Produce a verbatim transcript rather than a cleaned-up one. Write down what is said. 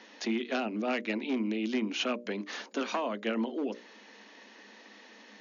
till järnvägen inne i Linköping där högar med åt